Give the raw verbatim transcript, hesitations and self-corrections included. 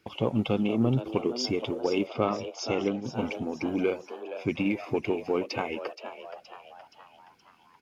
Tochterunternehmen produzierte Wafer, Zellen und Module für die Photovoltaik.